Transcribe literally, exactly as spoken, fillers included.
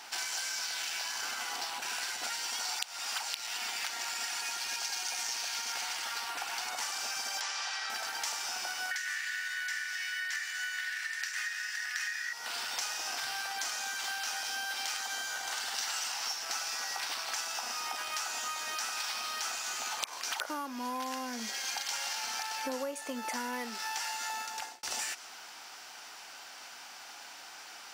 Come on. You're wasting time.